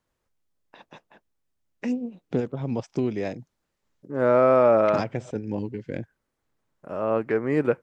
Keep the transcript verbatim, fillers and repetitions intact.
واحد مسطول يعني. اه. عكس الموقف يعني. اه جميلة.